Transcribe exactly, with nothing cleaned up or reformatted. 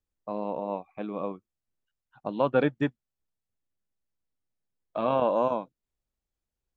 اه اه حلو قوي. الله، ده ريد ديد. اه اه